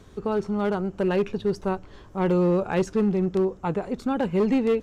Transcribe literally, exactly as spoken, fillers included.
కావాల్సిన వాడు అంత లైట్లు చూస్తా వాడు ఐస్ క్రీమ్ తింటూ అది it's not a healthy way.